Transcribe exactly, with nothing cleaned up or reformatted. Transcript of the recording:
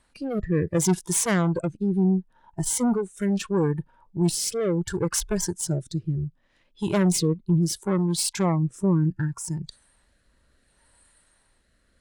looking at her as if the sound of even a single French word were slow to express itself to him. He answered in his former strong foreign accent.